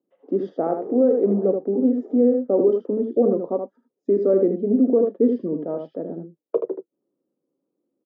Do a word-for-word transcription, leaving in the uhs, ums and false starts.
Die Statue im Lop-Buri-Stil war ursprünglich ohne Kopf, sie soll den Hindugott Vishnu darstellen.